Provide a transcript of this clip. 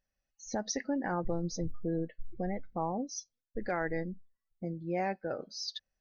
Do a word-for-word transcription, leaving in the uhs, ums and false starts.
Subsequent albums include "When It Falls", "The Garden", and "Yeah Ghost".